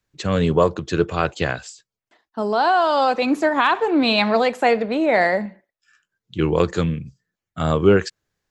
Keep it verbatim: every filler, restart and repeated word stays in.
Tony, welcome to the podcast. Hello. Thanks for having me. I'm really excited to be here. You're welcome. Uh, we're